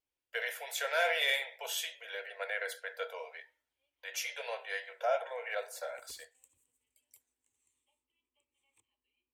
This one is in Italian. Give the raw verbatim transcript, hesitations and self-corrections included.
Per i funzionari è impossibile rimanere spettatori. Decidono di aiutarlo a rialzarsi.